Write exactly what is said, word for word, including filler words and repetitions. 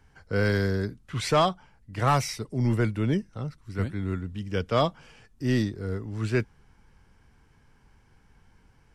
Euh, tout ça grâce aux nouvelles données, hein, ce que vous appelez oui. le, le big data, et euh, vous êtes